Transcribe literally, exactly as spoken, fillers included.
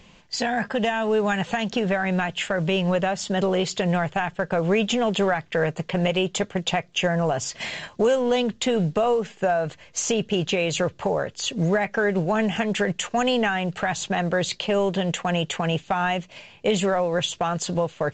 Zara Kouda, we want to thank you very much for being with us, Middle East and North Africa Regional Director at the Committee to Protect Journalists. We'll link to both of C P J's reports. Record one hundred twenty-nine press members killed in twenty twenty-five. Israel responsible for